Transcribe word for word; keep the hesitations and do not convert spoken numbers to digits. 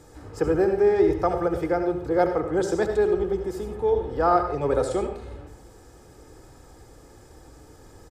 Se pretende y estamos planificando entregar para el primer semestre del dos mil veinticinco ya en operación